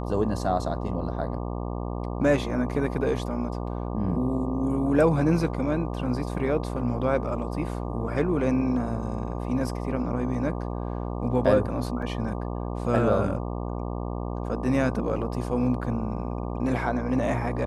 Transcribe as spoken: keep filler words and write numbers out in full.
زودنا ساعة ساعتين ولا حاجة. ماشي، انا كده كده قشطة عامة. امم و- ولو هننزل كمان ترانزيت في الرياض فالموضوع هيبقى لطيف وحلو، لان آه، في ناس كتيرة من قرايبي هناك، وبابايا حلو، كان اصلا عايش هناك. ف حلو قوي. فالدنيا هتبقى لطيفة، وممكن نلحق نعمل لنا اي حاجة